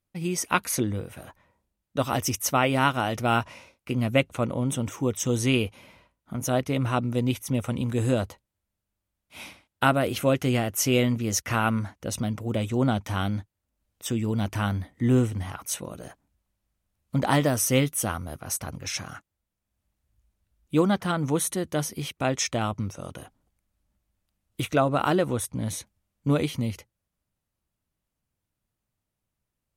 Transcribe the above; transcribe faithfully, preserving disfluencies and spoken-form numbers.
Er hieß Axel Löwe. Doch als ich zwei Jahre alt war, ging er weg von uns und fuhr zur See, und seitdem haben wir nichts mehr von ihm gehört. Aber ich wollte ja erzählen, wie es kam, dass mein Bruder Jonathan zu Jonathan Löwenherz wurde. Und all das Seltsame, was dann geschah. Jonathan wusste, dass ich bald sterben würde. Ich glaube, alle wussten es, nur ich nicht.